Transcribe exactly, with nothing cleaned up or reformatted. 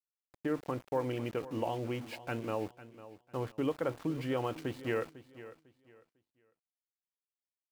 zero point four millimeter long reach and melt. Now if we look at a full geometry here,